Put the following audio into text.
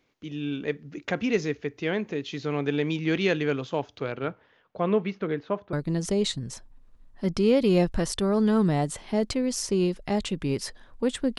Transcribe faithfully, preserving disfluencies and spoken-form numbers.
il, e capire se effettivamente ci sono delle migliorie a livello software, quando ho visto che il software... Organizations. A deity of pastoral nomads had to receive attributes which would